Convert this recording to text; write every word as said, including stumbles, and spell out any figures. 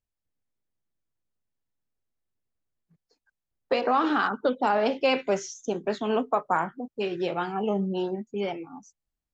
Pero ajá, tú sabes que pues siempre son los papás los que llevan a los niños y demás.